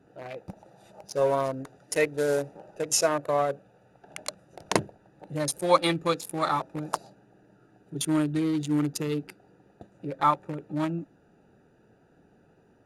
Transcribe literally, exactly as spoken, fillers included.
All right. So um, take the take the sound card. It has four inputs, four outputs. What you want to do is you want to take your output one,